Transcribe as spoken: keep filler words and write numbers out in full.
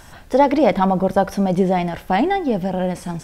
Ծրագրի հետ համագործակցում է Designer Fine-ը եւ Renaissance